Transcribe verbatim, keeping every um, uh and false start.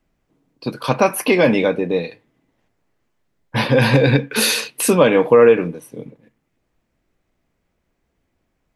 ちょっと片付けが苦手で、妻に怒られるんですよね。